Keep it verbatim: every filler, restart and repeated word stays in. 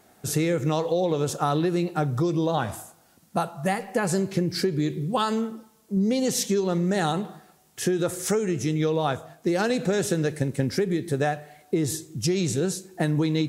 Here, if not all of us, are living a good life. But that doesn't contribute one minuscule amount to the fruitage in your life. The only person that can contribute to that is Jesus, and we need